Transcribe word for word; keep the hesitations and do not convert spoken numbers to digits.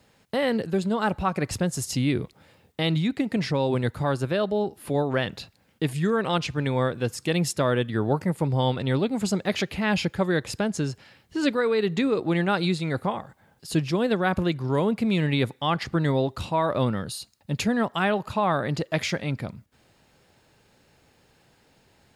And there's no out-of-pocket expenses to you. And you can control when your car is available for rent. If you're an entrepreneur that's getting started, you're working from home, and you're looking for some extra cash to cover your expenses, this is a great way to do it when you're not using your car. So join the rapidly growing community of entrepreneurial car owners and turn your idle car into extra income.